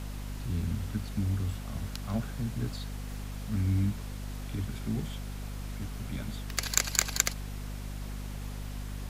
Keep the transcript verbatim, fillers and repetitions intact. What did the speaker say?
den Blitzmodus auf Aufhellblitz und nun geht es los. Wir probieren es.